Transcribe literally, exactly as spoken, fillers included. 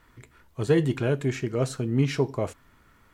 Az egyik lehetőség az, hogy mi sokkal